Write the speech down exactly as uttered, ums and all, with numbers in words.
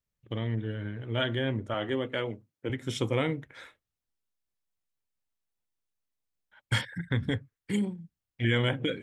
شطرنج. لا جامد، عاجبك قوي. انت ليك في الشطرنج. هي محتاج